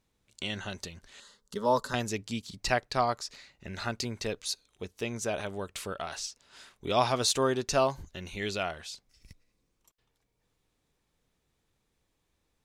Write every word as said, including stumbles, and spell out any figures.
and hunting. Give all kinds of geeky tech talks and hunting tips with things that have worked for us. We all have a story to tell, and here's ours.